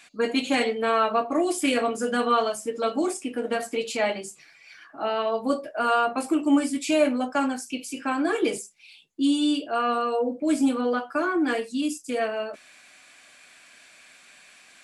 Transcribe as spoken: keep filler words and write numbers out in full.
вы отвечали на вопросы, я вам задавала в Светлогорске, когда встречались. Вот поскольку мы изучаем лакановский психоанализ, и у позднего Лакана есть